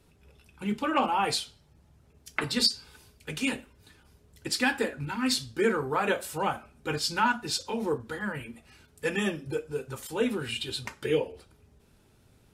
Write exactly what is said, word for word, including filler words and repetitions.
When you put it on ice, it just, again, it's got that nice bitter right up front, but it's not this overbearing. And then the, the, the flavors just build.